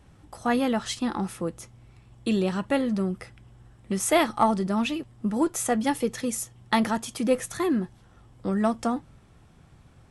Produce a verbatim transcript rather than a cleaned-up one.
croyaient leurs chiens en faute. Il les rappelle donc. Le cerf hors de danger broute sa bienfaitrice. Ingratitude extrême. On l'entend.